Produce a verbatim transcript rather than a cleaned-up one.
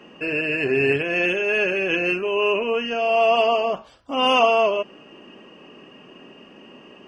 Alleluia.